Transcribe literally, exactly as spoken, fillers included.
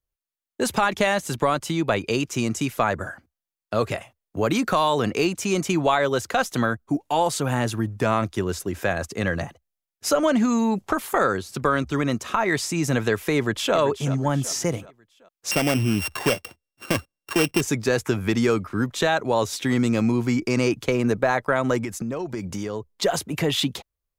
This podcast is brought to you by A T and T Fiber. Okay, what do you call an A T and T wireless customer who also has redonkulously fast internet? Someone who prefers to burn through an entire season of their favorite show favorite in show, one show, sitting. Someone who's quick. Quick to suggest a video group chat while streaming a movie in eight K in the background like it's no big deal just because she can.